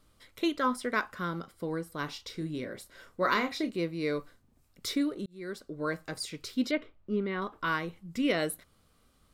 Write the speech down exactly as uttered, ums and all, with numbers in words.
katedoster.com forward slash two years, where I actually give you two years worth of strategic email ideas